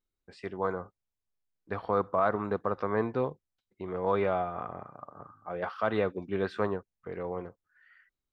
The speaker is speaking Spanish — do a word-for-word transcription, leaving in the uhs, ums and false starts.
Decir, bueno, dejo de pagar un departamento y me voy a, a viajar y a cumplir el sueño. Pero bueno,